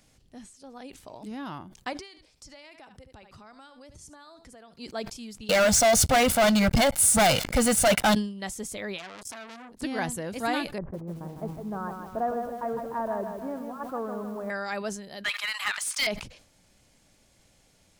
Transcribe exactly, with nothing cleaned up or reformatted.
That's delightful. Yeah. I did, today I got bit by karma with smell, because I don't u- like to use the aerosol spray for under your pits. Right. Because it's like unnecessary aerosol. It's yeah. aggressive, it's right? It's not good for the environment. It's not. But I was, I was at a gym locker room where I wasn't, like, I didn't have a stick.